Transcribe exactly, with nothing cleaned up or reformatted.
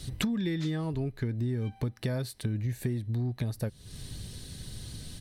tous les liens donc des podcasts, du Facebook, Instagram.